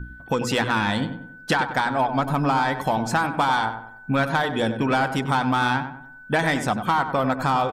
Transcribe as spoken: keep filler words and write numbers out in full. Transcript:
ผลเสียหายจากการออกมาทำลายของสร้างป่าเมื่อท้ายเดือนตุลาที่ผ่านมาได้ให้สัมภาษณ์ต่อนักข่าว